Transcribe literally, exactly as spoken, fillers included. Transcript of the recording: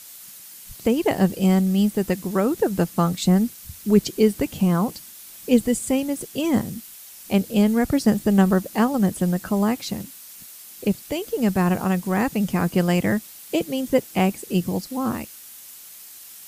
Theta of n means that the growth of the function, which is the count, is the same as n, and n represents the number of elements in the collection. If thinking about it on a graphing calculator, it means that x equals y.